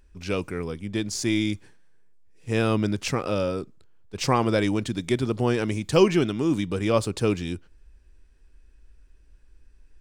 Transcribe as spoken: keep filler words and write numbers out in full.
Joker. Like, you didn't see him and the tra- uh, the trauma that he went to to get to the point. I mean, he told you in the movie, but he also told you